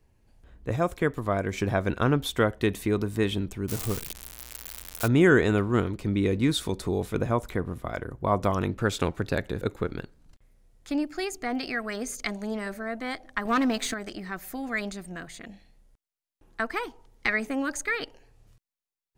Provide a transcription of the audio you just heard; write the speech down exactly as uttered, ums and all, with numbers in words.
The healthcare provider should have an unobstructed field of vision through the hood. A mirror in the room can be a useful tool for the healthcare provider while donning personal protective equipment. Can you please bend at your waist and lean over a bit? I want to make sure that you have full range of motion. Okay, everything looks great.